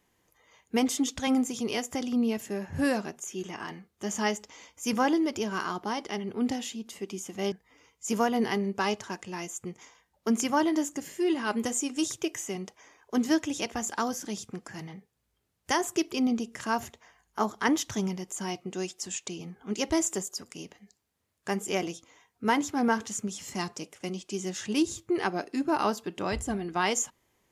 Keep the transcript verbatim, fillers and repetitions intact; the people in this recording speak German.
Menschen strengen sich in erster Linie für höhere Ziele an. Das heißt, sie wollen mit ihrer Arbeit einen Unterschied für diese Welt. Sie wollen einen Beitrag leisten und sie wollen das Gefühl haben, dass sie wichtig sind und wirklich etwas ausrichten können. Das gibt ihnen die Kraft, auch anstrengende Zeiten durchzustehen und ihr Bestes zu geben. Ganz ehrlich, manchmal macht es mich fertig, wenn ich diese schlichten, aber überaus bedeutsamen Weisheiten